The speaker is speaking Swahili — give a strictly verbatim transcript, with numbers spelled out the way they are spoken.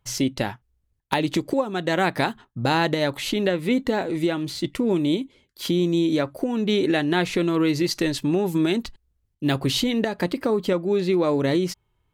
sita. Alichukua madaraka baada ya kushinda vita vya msituni chini ya kundi la National Resistance Movement na kushinda katika uchaguzi wa urais